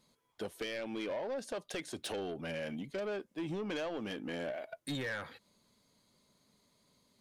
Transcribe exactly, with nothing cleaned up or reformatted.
the family, all that stuff takes a toll, man. You gotta, the human element, man. Yeah.